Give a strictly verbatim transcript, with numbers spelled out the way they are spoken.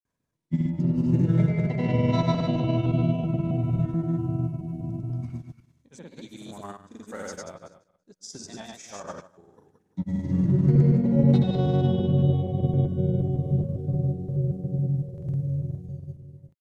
E form two frets up. This is an F sharp chord.